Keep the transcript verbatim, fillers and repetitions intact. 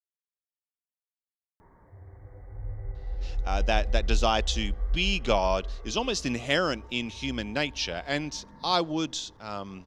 Uh, that, that desire to be God is almost inherent in human nature, and I would um,